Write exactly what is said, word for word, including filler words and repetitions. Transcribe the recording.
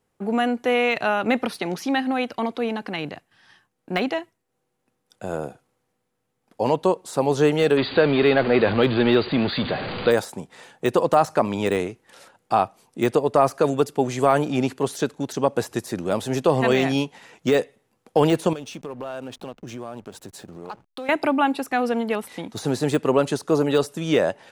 Argumenty, my prostě musíme hnojit, ono to jinak nejde. Nejde? Uh, ono to samozřejmě do jisté míry jinak nejde. Hnojit v zemědělství musíte, to je jasný. Je to otázka míry a je to otázka vůbec používání jiných prostředků, třeba pesticidů. Já myslím, že to hnojení je o něco menší problém, než to nadužívání pesticidů. Jo? A to je problém českého zemědělství? To si myslím, že problém českého zemědělství je.